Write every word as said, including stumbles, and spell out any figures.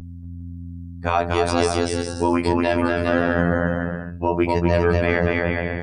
God gives us what we can never learn, what we can never bear.